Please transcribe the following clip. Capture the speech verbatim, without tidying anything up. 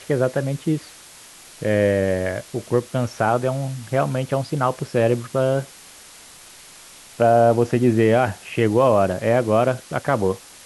que é exatamente isso. É, o corpo cansado é um, realmente é um sinal para o cérebro para para você dizer, ah, chegou a hora, é agora, acabou.